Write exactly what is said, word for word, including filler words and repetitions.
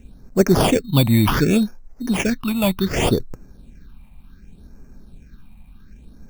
Like a ship, my dear sir. Exactly like a ship.